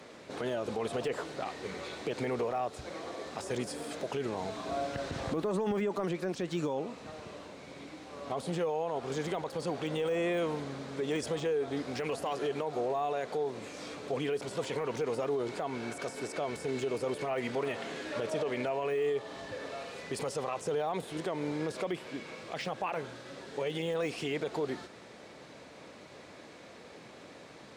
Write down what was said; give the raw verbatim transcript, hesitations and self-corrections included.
Úplně, boli jsme těch pět minut dohrát, asi říct v poklidu, no. Byl to zlomový okamžik, ten třetí gól? Já myslím, že jo, no, protože říkám, pak jsme se uklidnili, věděli jsme, že můžeme dostat jednoho góla, ale jako pohlídali jsme si to všechno dobře dozadu. Říkám, dneska, dneska myslím, že dozadu jsme dali výborně. Beci to vyndavali, my jsme se vraceli. Já myslím, říkám, dneska bych až na pár ojedinělých chyb, jako